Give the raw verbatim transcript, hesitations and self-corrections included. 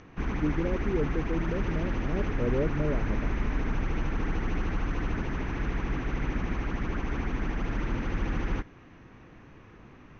ગુજરાતી એન્ટરટેનમેન્ટમાં આઠ એવોર્ડ મળ્યા હતા.